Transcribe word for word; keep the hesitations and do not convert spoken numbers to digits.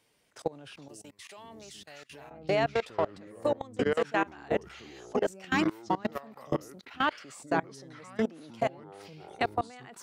elektronischen Musik. Jean-Michel Jarre. Der wird heute fünfundsiebzig Jahre alt und ist kein Freund von großen Partys, sagen zumindest die, die ihn kennen. Ja, vor mehr als